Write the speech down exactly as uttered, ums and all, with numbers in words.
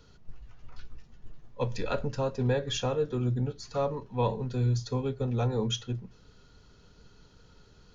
Ob die Attentate mehr geschadet oder genutzt haben, war unter Historikern lange umstritten.